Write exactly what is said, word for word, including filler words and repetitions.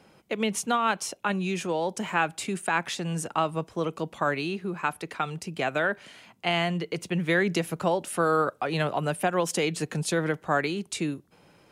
I mean, it's not unusual to have two factions of a political party who have to come together. And it's been very difficult for, you know, on the federal stage, the Conservative Party to